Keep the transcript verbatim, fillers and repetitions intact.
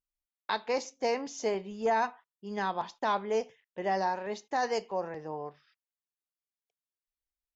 Aquest temps seria inabastable per a la resta de corredors.